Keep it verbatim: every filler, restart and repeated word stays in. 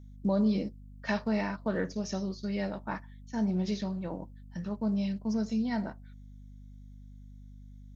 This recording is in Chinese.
模拟开会啊，或者做小组作业的话，像你们这种有很多过年工作经验的，